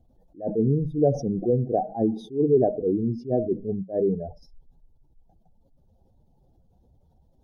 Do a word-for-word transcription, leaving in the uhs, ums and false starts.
La península se encuentra al sur de la provincia de Punta Arenas.